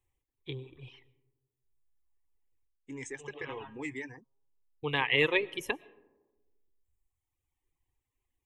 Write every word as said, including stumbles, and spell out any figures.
Y Iniciaste, pero una, muy bien, ¿eh? una R, quizá.